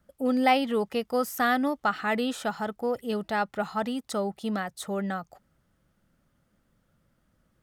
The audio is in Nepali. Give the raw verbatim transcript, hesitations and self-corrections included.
उनलाई रोकेको सानो पाहाडी सहरको एउटा प्रहरी चौकीमा छोड्न खोजियो।